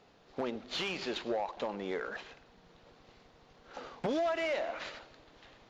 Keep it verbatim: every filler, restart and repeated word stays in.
when Jesus walked on the earth? What if